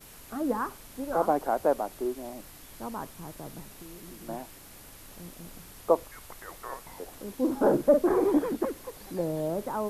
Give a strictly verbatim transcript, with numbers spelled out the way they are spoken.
อ๋อเหรอจริงเหรอเก้าบาทขายแปดบาทซื้อไงเก้าบาทขายแปดบาทซื้อนะก็พูดแหมจะเอา